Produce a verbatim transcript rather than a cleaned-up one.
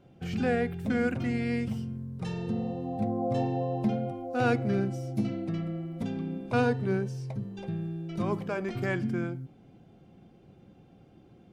schlägt für dich. Agnes, Agnes, doch deine Kälte